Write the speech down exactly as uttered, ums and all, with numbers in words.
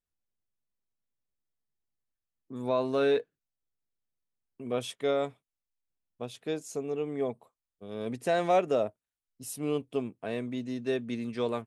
Vallahi başka başka sanırım yok. Ee, bir tane var da ismini unuttum. IMDb'de birinci olan